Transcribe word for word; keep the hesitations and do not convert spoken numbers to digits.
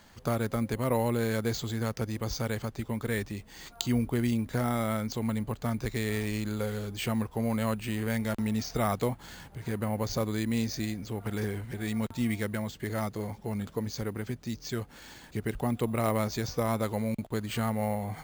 Portare tante parole, adesso si tratta di passare ai fatti concreti. Chiunque vinca, insomma, l'importante è che il, diciamo, il comune oggi venga amministrato, perché abbiamo passato dei mesi, insomma, per, le, per i motivi che abbiamo spiegato con il commissario prefettizio, che per quanto brava sia stata, comunque, diciamo,